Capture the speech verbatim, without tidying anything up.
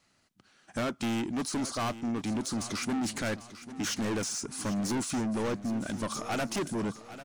Ja, die Nutzungsraten und die Nutzungsgeschwindigkeit, wie schnell das von so vielen Leuten einfach adaptiert wurde.